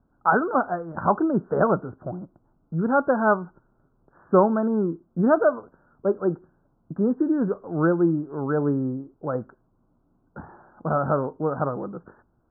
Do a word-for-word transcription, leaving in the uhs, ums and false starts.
I don't know, I, how can they fail at this point? You would have to have so many, you have to have, like, like, game studios really, really, like, how, how, do, how do I word this?